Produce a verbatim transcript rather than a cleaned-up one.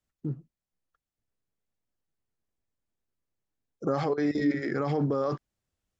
راحوا ايه؟ راحوا بقى